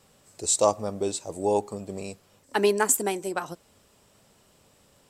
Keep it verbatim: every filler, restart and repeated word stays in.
The staff members have welcomed me. I mean, that's the main thing about